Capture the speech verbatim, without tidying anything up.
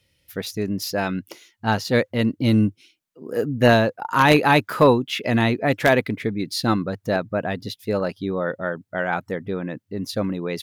for students. Um, uh, so in in the I I coach and I, I try to contribute some, but uh, but I just feel like you are, are are out there doing it in so many ways.